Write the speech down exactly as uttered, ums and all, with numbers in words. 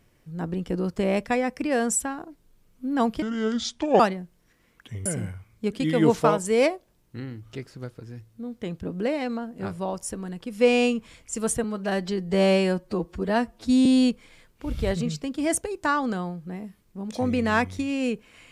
na brinquedoteca e a criança não queria a história. É. E o que, e que eu, eu vou falo... fazer? O hum, que, que você vai fazer? Não tem problema, eu ah. volto semana que vem. Se você mudar de ideia, eu tô por aqui. Porque a gente tem que respeitar ou não, né? Vamos Sim. combinar que